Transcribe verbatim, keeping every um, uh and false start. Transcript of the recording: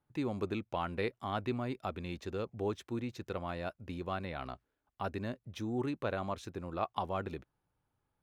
ത്തിയൊമ്പതിൽ പാണ്ഡെ ആദ്യമായി അഭിനയിച്ചത് ഭോജ്പുരി ചിത്രമായ ദീവാനയാണ്, അതിന് ജൂറി പരാമർശത്തിനുള്ള അവാർഡ് ലഭിച്ചു.